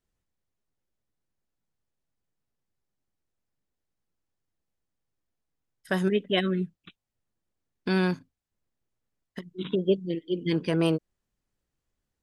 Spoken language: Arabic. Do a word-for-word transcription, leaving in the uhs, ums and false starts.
فهميكي قوي. امم. فهميكي جدا جدا كمان.